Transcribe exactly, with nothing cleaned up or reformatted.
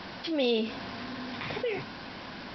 to me. Come here.